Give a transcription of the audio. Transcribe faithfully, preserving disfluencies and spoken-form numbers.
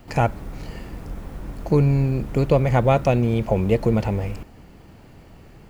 ครับ คุณรู้ตัวไหมครับว่าตอนนี้ผมเรียกคุณมาทำไม?